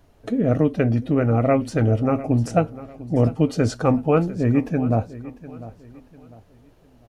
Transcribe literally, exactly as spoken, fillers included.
erruten dituen arrautzen ernalkuntza gorputzez kanpoan egiten da.